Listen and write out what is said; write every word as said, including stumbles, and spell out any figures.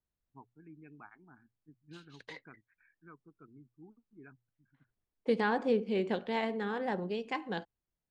học nó đi nhân bản mà, nó đâu có cần nó đâu có cần nghiên cứu gì đâu. Thì đó thì thì thật ra nó là một cái cách mà